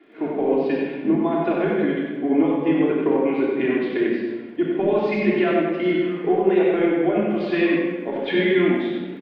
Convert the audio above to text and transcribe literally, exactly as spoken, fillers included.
policy, no matter how good, will not deal with the problems that parents face. Your policies to guarantee only about one percent of two-year-olds